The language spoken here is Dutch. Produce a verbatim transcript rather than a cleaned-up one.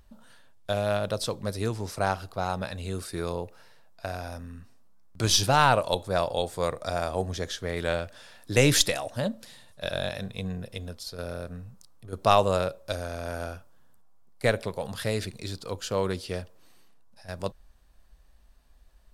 Uh, dat ze ook met heel veel vragen kwamen en heel veel um, bezwaren ook wel over uh, homoseksuele leefstijl. Hè? Uh, en in, in, het, uh, in bepaalde uh, kerkelijke omgeving is het ook zo dat je uh, wat